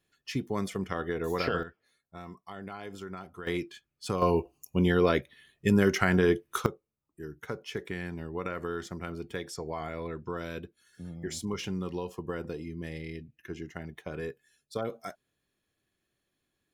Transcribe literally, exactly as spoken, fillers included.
cheap ones from Target or whatever. Sure. Um, our knives are not great. So when you're like in there trying to cook or cut chicken or whatever, sometimes it takes a while, or bread, mm. you're smushing the loaf of bread that you made because you're trying to cut it. So I, I